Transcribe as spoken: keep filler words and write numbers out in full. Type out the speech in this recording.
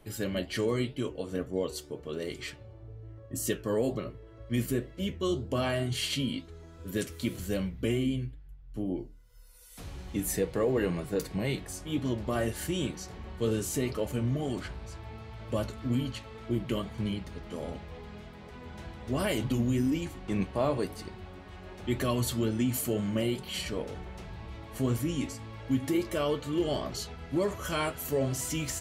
is the majority of the world's population. It's a problem with the people buying shit that keep them being poor. It's a problem that makes people buy things for the sake of emotions, but which we don't need at all. Why do we live in poverty? Because we live for make sure. For this, we take out loans, work hard from six